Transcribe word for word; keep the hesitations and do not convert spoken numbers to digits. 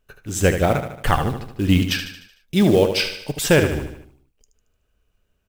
Zegar, count, licz i watch, obserwuj.